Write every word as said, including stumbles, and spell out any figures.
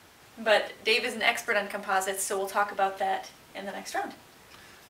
But Dave is an expert on composites, so we'll talk about that in the next round.